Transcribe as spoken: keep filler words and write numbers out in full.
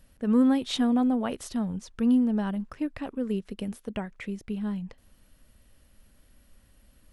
The moonlight shone on the white stones, bringing them out in clear-cut relief against the dark trees behind.